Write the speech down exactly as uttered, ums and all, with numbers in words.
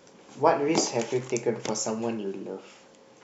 what risk have you taken for someone you love